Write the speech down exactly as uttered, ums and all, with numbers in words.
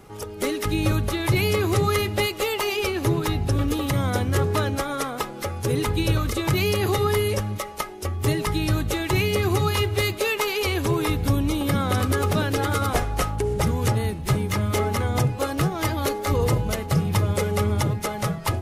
दिल की उजड़ी हुई बिगड़ी हुई दुनिया न बना, दिल की उजड़ी हुई दिल की उजड़ी हुई बिगड़ी हुई दुनिया न बना। तूने दीवाना बनाया तो मैं दीवाना बना।